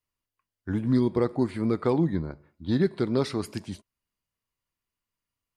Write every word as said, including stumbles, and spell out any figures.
Людмила Прокофьевна Калугина – директор нашего статистического